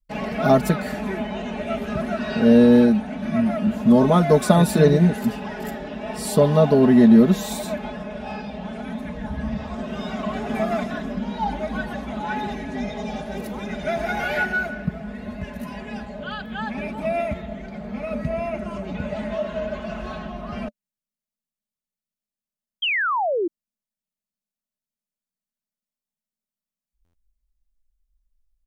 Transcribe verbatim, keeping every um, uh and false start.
Artık e, normal doksan sürenin sonuna doğru geliyoruz.